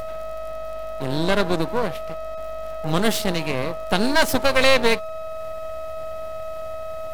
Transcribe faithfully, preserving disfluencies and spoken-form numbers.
ಎಲ್ಲರ ಬದುಕು ಅಷ್ಟೆ. ಮನುಷ್ಯನಿಗೆ ತನ್ನ ಸುಖಗಳೇ ಬೇಕು.